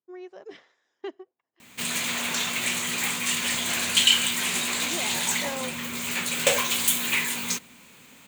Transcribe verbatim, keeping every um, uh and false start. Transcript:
Reason. Yeah, so